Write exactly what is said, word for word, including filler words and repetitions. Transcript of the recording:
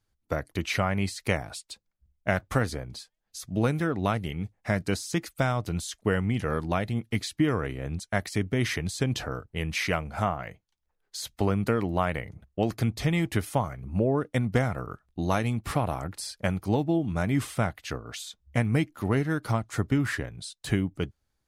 back to Chinese guests. At present, Splendor Lighting has the six thousand square meter Lighting Experience Exhibition Center in Shanghai. Splendor Lighting will continue to find more and better lighting products and global manufacturers and make greater contributions to the